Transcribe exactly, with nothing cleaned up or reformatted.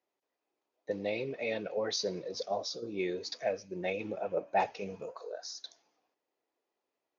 The name Ann Orson is also used as the name of a backing vocalist.